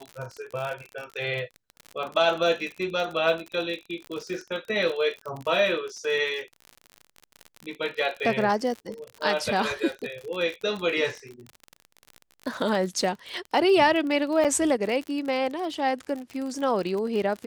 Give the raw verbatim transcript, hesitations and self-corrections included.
घर से बाहर निकलते हैं और बार बार जितनी बार बाहर निकलने की कोशिश करते हैं वो एक खंभा है उससे निपट जाते हैं, टकरा जाते हैं। हाँ अच्छा टकरा जाते हैं, वो एकदम बढ़िया सीन है। अच्छा। अरे यार मेरे को ऐसे लग रहा है कि मैं ना शायद कंफ्यूज ना हो रही हूँ हेरा